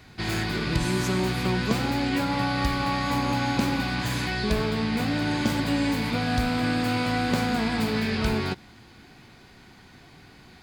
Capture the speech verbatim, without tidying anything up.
Les enfants voyants la main des vagues.